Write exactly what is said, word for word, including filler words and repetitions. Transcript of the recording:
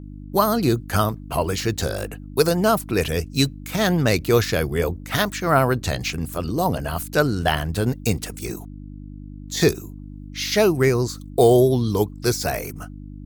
While you can't polish a turd, with enough glitter you can make your showreel capture our attention for long enough to land an interview. two. Showreels all look the same.